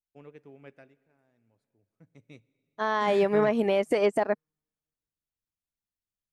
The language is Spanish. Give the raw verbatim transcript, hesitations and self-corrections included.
Uno que tuvo Metallica en Moscú. Ay, yo me imaginé ese, esa